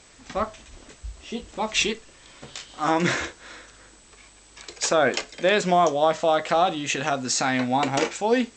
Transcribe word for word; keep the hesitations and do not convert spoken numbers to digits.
Fuck. Shit, fuck, shit. Um, so, there's my Wi-Fi card. You should have the same one, hopefully.